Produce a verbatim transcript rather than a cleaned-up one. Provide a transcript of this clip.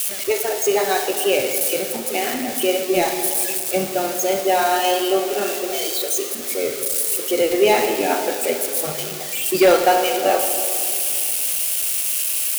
se empieza a decir, ajá, ¿qué quieres? ¿Quieres cumpleaños? ¿Quieres viaje? Entonces ya el otro me ha dicho así, como que, que quiere el viaje, y yo, ah, perfecto, con ella. Y yo también,